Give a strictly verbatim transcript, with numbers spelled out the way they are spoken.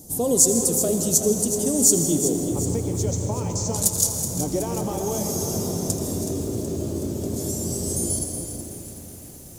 Follows him to find he's going to kill some people. I'm thinking just fine, son. Now get out of my way.